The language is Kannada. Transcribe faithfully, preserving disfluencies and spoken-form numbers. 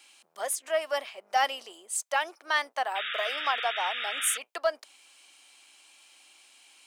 ಬಸ್ ಡ್ರೈವರ್ ಹೆದ್ದಾರಿಲಿ ಸ್ಟಂಟ್ ಮ್ಯಾನ್ ತರ ಡ್ರೈವ್ ಮಾಡಿದಾಗ ನಂಗೆ ಸಿಟ್ಟು ಬಂತು.